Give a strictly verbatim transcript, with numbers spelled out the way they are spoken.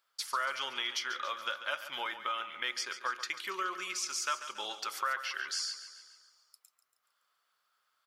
The fragile nature of the ethmoid bone makes it particularly susceptible to fractures.